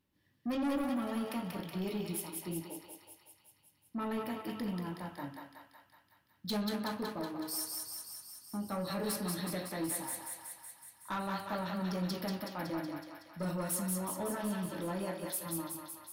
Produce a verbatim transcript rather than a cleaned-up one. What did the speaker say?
Menyuruh malaikat berdiri di sampingku. Malaikat itu mengatakan, "Jangan takut Paulus, engkau harus menghadap Kaisar. Allah telah menjanjikan kepadamu bahwa semua orang yang berlayar bersamamu